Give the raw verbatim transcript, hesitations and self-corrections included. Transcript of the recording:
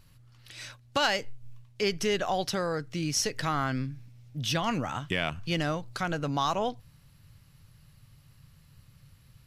But it did alter the sitcom genre. Yeah. You know, kind of the model.